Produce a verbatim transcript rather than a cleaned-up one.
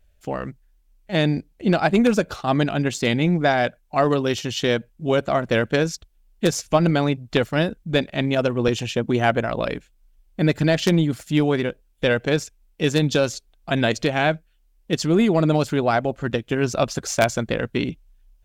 form. And, you know, I think there's a common understanding that our relationship with our therapist is fundamentally different than any other relationship we have in our life. And the connection you feel with your therapist isn't just a nice to have. It's really one of the most reliable predictors of success in therapy.